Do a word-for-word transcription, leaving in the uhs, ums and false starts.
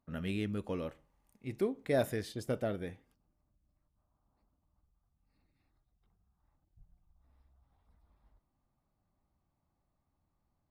Con Amiguismo y color. ¿Y tú qué haces esta tarde?